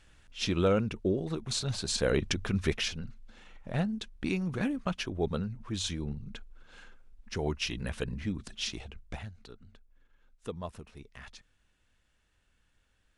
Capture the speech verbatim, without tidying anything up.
She learned all that was necessary to conviction, and, being very much a woman, resumed. Georgie never knew that she had abandoned the motherly attitude.